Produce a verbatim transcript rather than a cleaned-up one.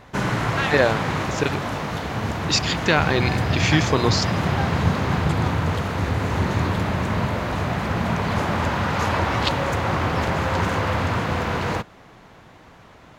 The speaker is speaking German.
Ja, ist ja, ich krieg da ein Gefühl von Lust.